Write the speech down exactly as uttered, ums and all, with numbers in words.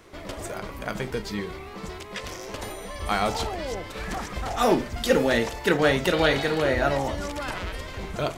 I think that's you. Alright, I'll ch Oh, get away, get away, get away, get away. I don't want. Uh.